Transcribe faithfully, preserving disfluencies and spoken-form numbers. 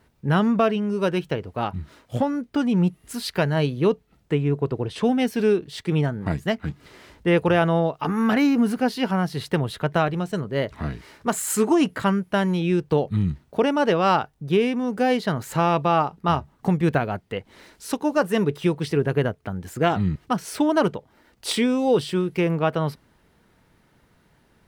ナンバリングができたりとか、うん、本当にみっつしかないよっていうことをこれ証明する仕組みなんですね、はいはい、でこれあのあんまり難しい話しても仕方ありませんので、はいまあ、すごい簡単に言うと、うん、これまではゲーム会社のサーバー、まあ、コンピューターがあってそこが全部記憶してるだけだったんですが、うんまあ、そうなると中央集権型の